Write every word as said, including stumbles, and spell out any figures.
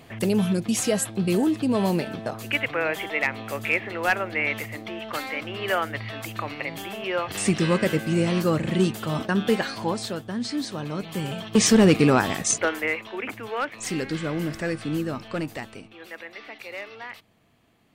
tenemos noticias de último momento. ¿Y qué te puedo decir del AMCO? Que es un lugar donde te sentís contenido, donde te sentís comprendido. Si tu boca te pide algo rico, tan pegajoso, tan sensualote, es hora de que lo hagas. Donde descubrís tu voz. Si lo tuyo aún no está definido, conectate. Y donde aprendés a quererla.